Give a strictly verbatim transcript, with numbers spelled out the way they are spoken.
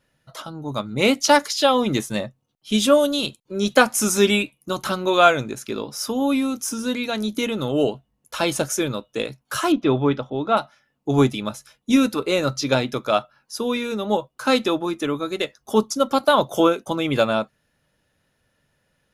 単語がめちゃくちゃ多いんですね。非常に似た綴りの単語があるんですけど、そういう綴りが似てるのを対策するのって、書いて覚えた方が覚えています。U と A の違いとか、そういうのも書いて覚えてるおかげで、こっちのパターンはこう、この意味だな。